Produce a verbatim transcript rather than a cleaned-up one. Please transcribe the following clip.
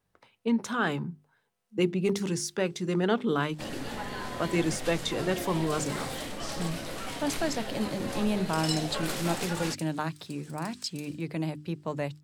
In time, they begin to respect you. They may not like you, but they respect you, and that for me was enough. So I suppose like in, in any environment, you, not everybody's going to like you, right? You, you're going to have people that